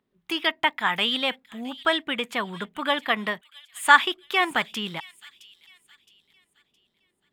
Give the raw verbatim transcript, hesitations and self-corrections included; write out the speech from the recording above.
വൃത്തികെട്ട കടയിലെ പൂപ്പൽ പിടിച്ച ഉടുപ്പുകൾ കണ്ട് സഹിക്കാൻ പറ്റിയില്ല.